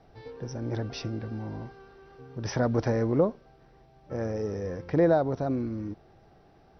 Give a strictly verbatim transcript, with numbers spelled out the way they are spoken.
ለዛ የሚረብሽኝ ደግሞ ወደ ስራ ቦታዬ ብሎ ከሌላ ቦታም